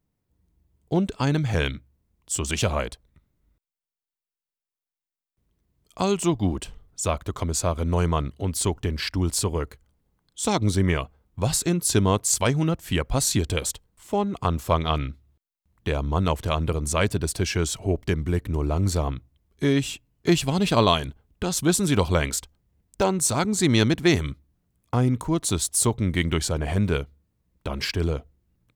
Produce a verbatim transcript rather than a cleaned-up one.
und einem Helm zur Sicherheit. »Also gut«, sagte Kommissarin Neumann und zog den Stuhl zurück. »Sagen Sie mir, was in Zimmer zweihundertvier passiert ist, von Anfang an.« Der Mann auf der anderen Seite des Tisches hob den Blick nur langsam. »Ich, ich war nicht allein, das wissen Sie doch längst. Dann sagen Sie mir, mit wem?« Ein kurzes Zucken ging durch seine Hände, dann Stille.